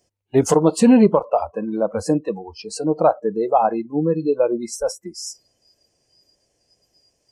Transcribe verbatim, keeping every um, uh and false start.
Le informazioni riportate nella presente voce sono tratte dai vari numeri della rivista stessa.